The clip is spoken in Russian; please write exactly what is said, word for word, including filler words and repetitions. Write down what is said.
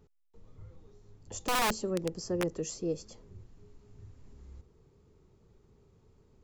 что мне сегодня посоветуешь съесть